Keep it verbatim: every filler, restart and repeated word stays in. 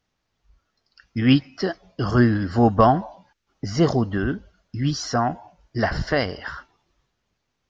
huit rue Vauban, zéro deux, huit cents La Fère